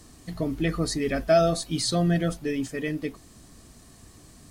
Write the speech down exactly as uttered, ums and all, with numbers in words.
Complejos hidratados isómeros de diferente composición.